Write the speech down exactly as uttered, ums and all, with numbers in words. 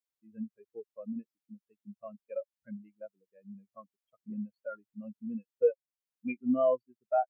He's only played forty-five minutes. It's going to take him time to get up to Premier League level again. You know, you can't just chuck him in necessarily for ninety minutes. But Maitland-Niles is the back